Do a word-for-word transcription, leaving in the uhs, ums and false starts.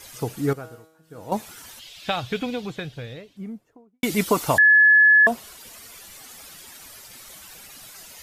계속 이어가도록 하죠. 자, 교통정보센터의 임초희 리포터.